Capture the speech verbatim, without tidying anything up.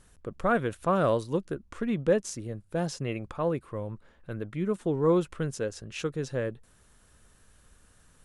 But Private Files looked at Pretty Betsy and Fascinating Polychrome and the Beautiful Rose Princess and shook his head.